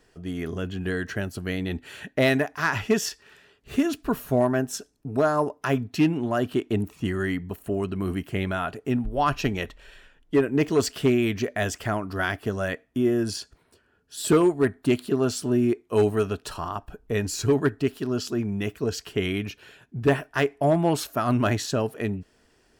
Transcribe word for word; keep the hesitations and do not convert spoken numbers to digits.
the legendary Transylvanian. And uh, his his performance, well, I didn't like it in theory before the movie came out. In watching it, you know, Nicolas Cage as Count Dracula is so ridiculously over the top and so ridiculously Nicolas Cage that I almost found myself in